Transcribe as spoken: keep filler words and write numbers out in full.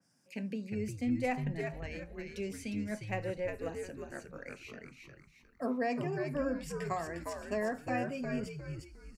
can be used indefinitely, reducing repetitive lesson preparation. Irregular verbs cards clarify the use